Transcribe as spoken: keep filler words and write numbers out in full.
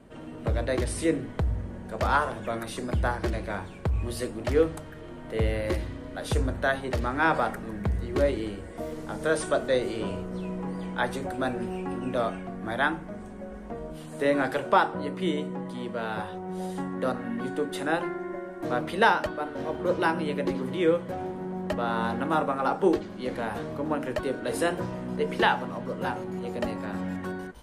Bagada ka sin ka baar bang simata kana ka music video te nak simata hi manga bat iwai atas pat dai ajungman ndo mairang te ngakerpat yepi ki ba don YouTube channel ba pila ban upload lang ye ka video ba namar bang labu ye ka common creative license te pila ban upload lang ye ka